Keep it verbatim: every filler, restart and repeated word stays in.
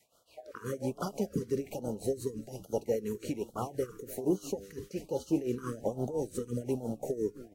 Ajipata kudhirika na mzozo mpaka katika eneo hili baada ya kufurushwa katika shule inayoongozwa na mwalimu mkuu